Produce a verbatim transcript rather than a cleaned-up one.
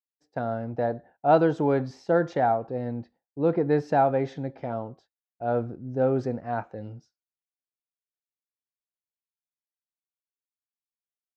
time that others would search out and look at this salvation account of those in Athens.